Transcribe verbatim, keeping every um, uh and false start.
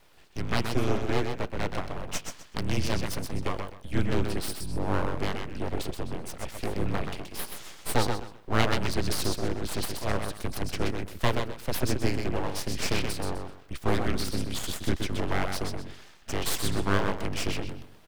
You might feel a bit, but not that much. Magnesium is something that you notice more than the other supplements, I feel, in my case. So, what I'm using is super is just to concentrate and facilitate the relaxation. So, before you go to sleep, it's just good to relax and just remember what I'm